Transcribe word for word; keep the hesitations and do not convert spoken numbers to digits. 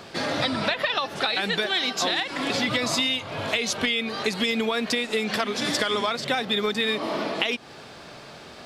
And Becherovka, is and it really Czech? Oh, as you can see, it's been, it's been invented in Karlovarska, it's been invented in eight